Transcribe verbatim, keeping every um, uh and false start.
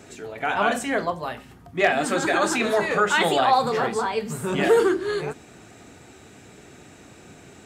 Like, I, I want to see her love life. Yeah, that's what I was gonna, I want to see more personal life. I see all the love lives. Yeah.